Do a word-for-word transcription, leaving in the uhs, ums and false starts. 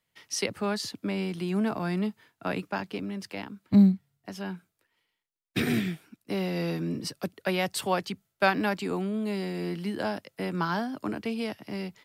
ser på os med levende øjne, og ikke bare gennem en skærm. Mm. Altså, øh, og, og jeg tror, at de børn og de unge øh, lider øh, meget under det her. Øh,